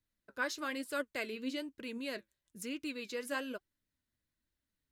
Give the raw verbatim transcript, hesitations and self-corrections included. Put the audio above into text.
आकाशवाणीचो television premier Zee टीव्हीचेर जाल्लो.